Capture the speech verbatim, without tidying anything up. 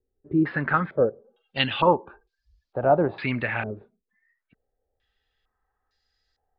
peace and comfort and hope that others seem to have.